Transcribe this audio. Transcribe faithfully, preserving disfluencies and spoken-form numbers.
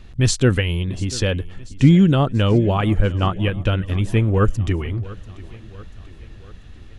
Mister Vane, he said, do you not know why you have not yet done anything worth doing?